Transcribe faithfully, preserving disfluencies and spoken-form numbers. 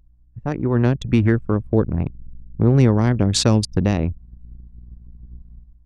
I thought you were not to be here for a fortnight. We only arrived ourselves today.